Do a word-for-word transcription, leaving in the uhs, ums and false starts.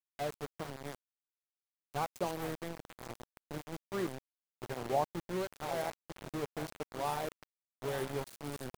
as we're coming in. Not selling anything, it's free. We're going to walk you through it. I actually can do a Facebook Live where you'll see